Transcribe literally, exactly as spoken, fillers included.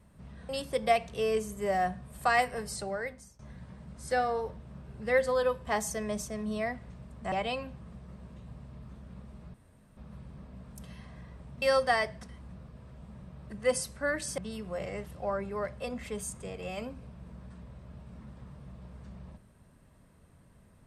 Underneath the deck is the Five of Swords. So there's a little pessimism here that I'm getting. I feel that this person you be with or you're interested in